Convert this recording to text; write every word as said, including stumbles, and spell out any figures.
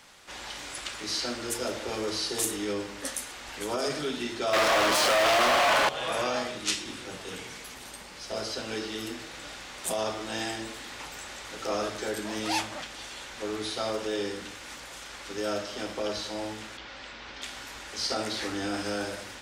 ਇਸ ਸੰਗਤ ਆਤਮਾ ਵਸੇ ਜੀਓ। ਵਾਹਿਗੁਰੂ ਜੀ ਕਾ ਖਾਲਸਾ ਵਾਹਿਗੁਰੂ जी की फतेह। साध संगत जी, आपने अकाल अकैडमी गुरु साहब के विद्यार्थियों पासों संग सुनिया है।